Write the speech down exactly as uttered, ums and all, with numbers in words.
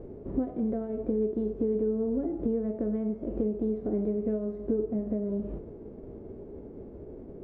What indoor activities do you do? What do you recommend as activities for individuals, group, and family?